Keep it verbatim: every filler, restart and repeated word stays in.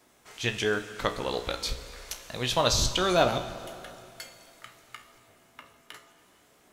ginger cook a little bit. And we just want to stir that up.